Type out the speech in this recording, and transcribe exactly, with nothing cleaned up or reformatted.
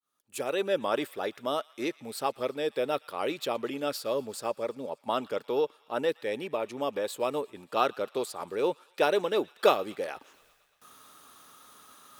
જ્યારે મેં મારી ફ્લાઇટમાં એક મુસાફરને તેના કાળી ચામડીના સહ મુસાફરનું અપમાન કરતો અને તેની બાજુમાં બેસવાનો ઇનકાર કરતો સાંભળ્યો ત્યારે મને ઉબકા આવી ગયા.